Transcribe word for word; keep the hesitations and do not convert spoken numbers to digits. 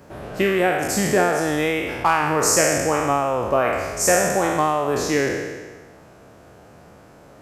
Here we have the two thousand eight Iron Horse seven point model bike. seven point model this year.